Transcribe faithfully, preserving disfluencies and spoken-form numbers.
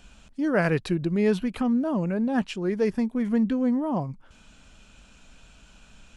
Your attitude to me has become known, and naturally they think we've been doing wrong.